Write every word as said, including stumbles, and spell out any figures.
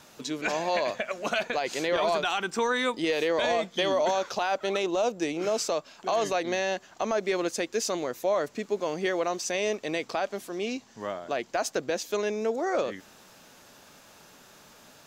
Juvenile Hall. What? Like, and they were all in the auditorium. Yeah, they were Thank all they you. were all clapping. They loved it, you know. So I was like, man, I might be able to take this somewhere far. If people gonna hear what I'm saying and they clapping for me, right? Like, that's the best feeling in the world.